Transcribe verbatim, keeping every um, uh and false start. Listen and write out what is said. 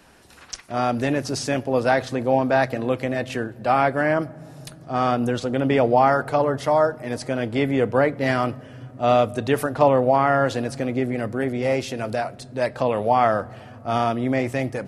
Um, then it's as simple as actually going back and looking at your diagram. Um, there's going to be a wire color chart, and it's going to give you a breakdown of the different color wires, and it's going to give you an abbreviation of that, that color wire. Um, you may think that